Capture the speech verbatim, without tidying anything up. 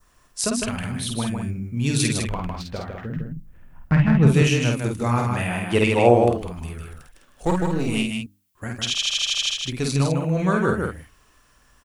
Sometimes, when musing upon this doctrine, I have a vision of the God-man getting old on the earth, horribly wretched, because no one will murder her.